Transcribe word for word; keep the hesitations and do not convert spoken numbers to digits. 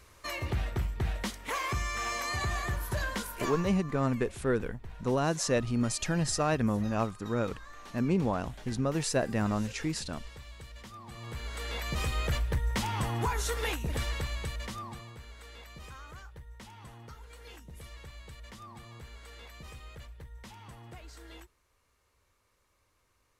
But when they had gone a bit further, the lad said he must turn aside a moment out of the road, and meanwhile his mother sat down on a tree stump.